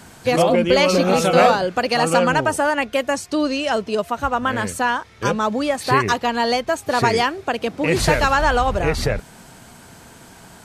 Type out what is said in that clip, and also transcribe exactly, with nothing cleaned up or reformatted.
Que es compleixi, Cristóbal, perquè la setmana passada en aquest estudi el tio Faja va amenaçar amb avui estar a Canaletes treballant perquè pugui estar acabada l'obra. És cert.